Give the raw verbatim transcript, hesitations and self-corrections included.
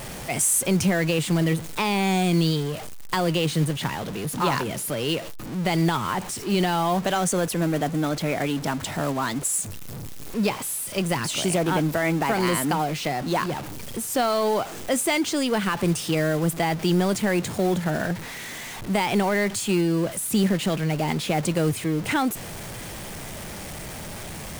interrogation when there's any allegations of child abuse, obviously, yeah. than not, you know. But also let's remember that the military already dumped her once. Yes, exactly. She's already um, been burned by from them. the scholarship. Yeah. Yep. So essentially what happened here was that the military told her that in order to see her children again, she had to go through counseling.